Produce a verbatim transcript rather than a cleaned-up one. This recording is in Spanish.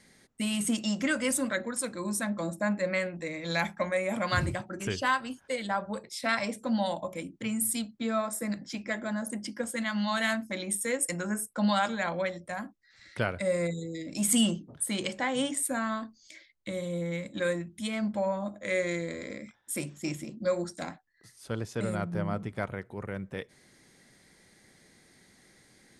Sí, sí, y creo que es un recurso que usan constantemente en las comedias románticas, porque Sí, ya, viste, la, bu- ya es como, ok, principio, se en- chica conoce, chicos se enamoran, felices, entonces, ¿cómo darle la vuelta? claro. Eh, y sí, sí, está esa, eh, lo del tiempo, eh, sí, sí, sí, me gusta. Suele ser Eh, una temática recurrente.